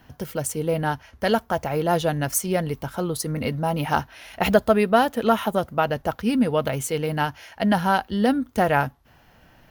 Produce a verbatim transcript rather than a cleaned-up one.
الطفلة سيلينا تلقت علاجا نفسيا للتخلص من إدمانها. إحدى الطبيبات لاحظت بعد تقييم وضع سيلينا أنها لم ترى